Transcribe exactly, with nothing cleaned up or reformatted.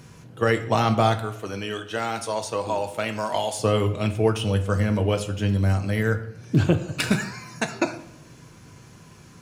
great linebacker for the New York Giants, also a Hall of Famer, also, unfortunately for him, a West Virginia Mountaineer.